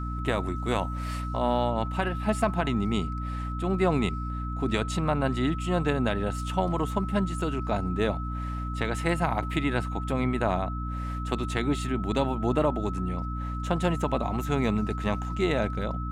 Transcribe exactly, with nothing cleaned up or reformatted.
하고 있고요. 어, 팔삼팔이 님이 쫑디 형님 곧 여친 만난 지 일 주년 되는 날이라서 처음으로 손편지 써줄까 하는데요. 제가 세상 악필이라서 걱정입니다. 저도 제 글씨를 못, 알아, 못 알아보거든요. 천천히 써봐도 아무 소용이 없는데 그냥 포기해야 할까요?